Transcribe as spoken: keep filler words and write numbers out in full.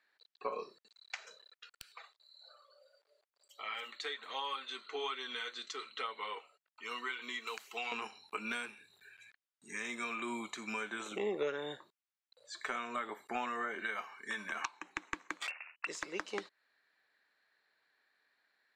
Pause. Alright, take the oil and just pour it in there. I just took the top off. You don't really need no funnel or nothing. You ain't gonna lose too much. This is, ain't gonna. It's kind of like a funnel right there, in there. It's leaking.